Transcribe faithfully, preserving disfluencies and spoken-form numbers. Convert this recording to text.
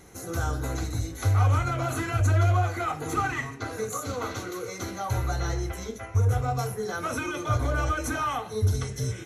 abana bazira tebaka sorry eso wakulu eringa obanayiti bwe baba bazira bazira bakora bata